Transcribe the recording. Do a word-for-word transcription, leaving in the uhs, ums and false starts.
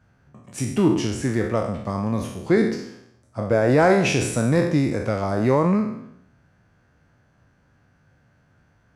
ציטוט של סיביה פלאט מפעמון הזכוכית, הבעיה היא ששנאתי את הרעיון